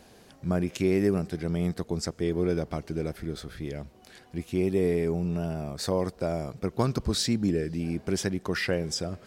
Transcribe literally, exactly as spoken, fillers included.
ma richiede un atteggiamento consapevole da parte della filosofia. Richiede una sorta, per quanto possibile, di presa di coscienza